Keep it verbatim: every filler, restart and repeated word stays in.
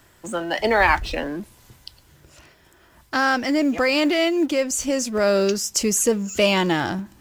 and the interactions. Um, and then yep. Brandon gives his rose to Savannah,